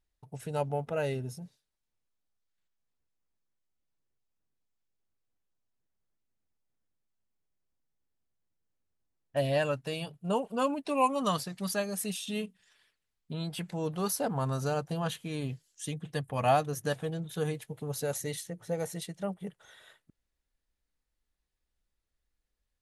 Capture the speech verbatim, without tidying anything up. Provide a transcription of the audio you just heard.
Um final bom pra eles, né? É, ela tem. Não, não é muito longa, não. Você consegue assistir em, tipo, duas semanas. Ela tem, eu acho que, cinco temporadas. Dependendo do seu ritmo que você assiste, você consegue assistir tranquilo.